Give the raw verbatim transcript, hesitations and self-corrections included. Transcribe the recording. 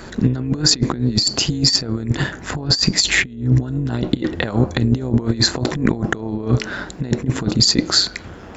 Number sequence is T seven four six three one nine eight L and date of birth is fourteen October nineteen forty-six.